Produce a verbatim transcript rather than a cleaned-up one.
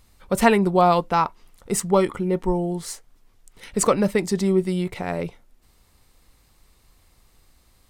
or telling the world that it's woke liberals. It's got nothing to do with the U K.